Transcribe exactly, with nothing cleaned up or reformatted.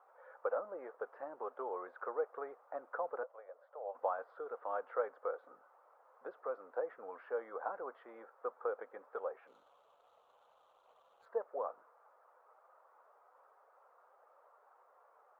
but only if the tambour door is correctly and competently installed by a certified tradesperson. This presentation will show you how to achieve the perfect installation. Step one.